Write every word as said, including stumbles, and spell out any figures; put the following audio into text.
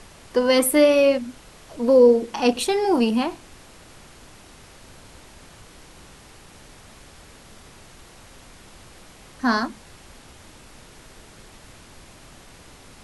तो वैसे वो एक्शन मूवी है? हाँ।